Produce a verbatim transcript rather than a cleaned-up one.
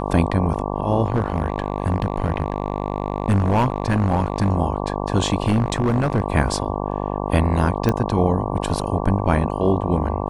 thanked him with all her heart, and departed, and walked and walked and walked till she came to another castle, and knocked at the door, which was opened by an old woman,